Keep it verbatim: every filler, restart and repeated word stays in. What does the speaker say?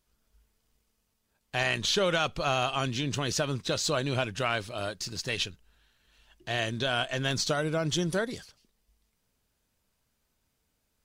and showed up uh, on June twenty-seventh just so I knew how to drive uh, to the station. And uh, and then started on June thirtieth.